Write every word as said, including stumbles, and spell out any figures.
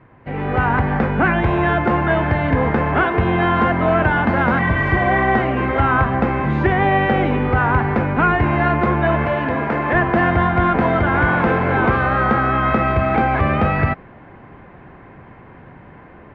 Rainha do meu reino, a minha adorada Sheila, Sheila, rainha do meu reino, eterna namorada.